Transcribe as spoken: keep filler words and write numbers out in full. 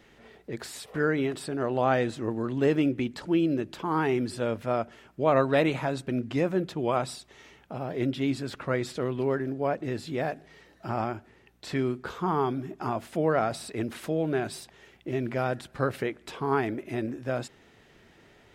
experience in our lives where we're living between the times of uh, what already has been given to us uh, in Jesus Christ our Lord and what is yet uh, to come uh, for us in fullness in God's perfect time. And thus